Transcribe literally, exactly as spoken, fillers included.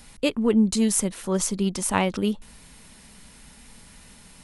It wouldn't do, said Felicity decidedly.